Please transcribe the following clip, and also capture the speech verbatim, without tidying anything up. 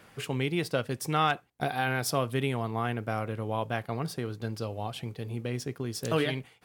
social media stuff, it's not, and I saw a video online about it a while back. I want to say it was Denzel Washington. He basically said, oh, yeah. you,